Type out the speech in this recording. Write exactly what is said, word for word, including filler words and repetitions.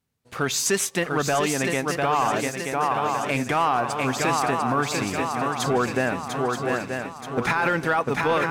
persistent, persistent rebellion against God, against God and God's and persistent God's mercy, mercy toward them. Toward them. The pattern throughout the book